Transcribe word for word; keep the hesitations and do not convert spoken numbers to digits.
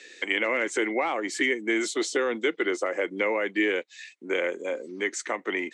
You know, and I said, wow, you see, this was serendipitous. I had no idea that uh, Nick's company